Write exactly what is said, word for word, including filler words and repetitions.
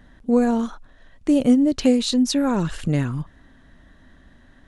Well, the invitations are off now.